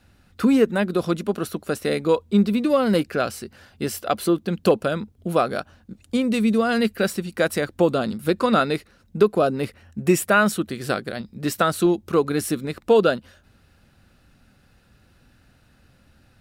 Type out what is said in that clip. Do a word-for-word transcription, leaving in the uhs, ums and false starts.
Tu jednak dochodzi po prostu kwestia jego indywidualnej klasy. Jest absolutnym topem, uwaga, w indywidualnych klasyfikacjach podań wykonanych, dokładnych dystansu tych zagrań, dystansu progresywnych podań.